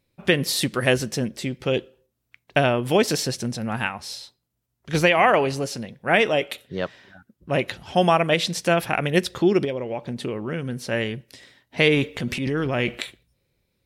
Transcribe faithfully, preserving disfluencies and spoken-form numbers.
I've been super hesitant to put uh, voice assistants in my house because they are always listening, right? Like, yep. like home automation stuff. I mean, it's cool to be able to walk into a room and say, hey, computer, like,